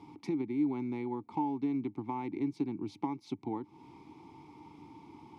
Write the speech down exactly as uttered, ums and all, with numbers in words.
activity when they were called in to provide incident response support.